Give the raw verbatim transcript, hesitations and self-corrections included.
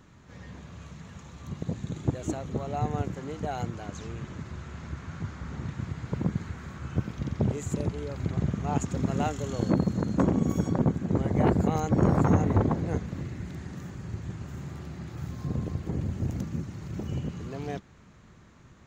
Jasa kuala amarta ni da anda sui. This area of Master Malangalo. Maga Khan Khan.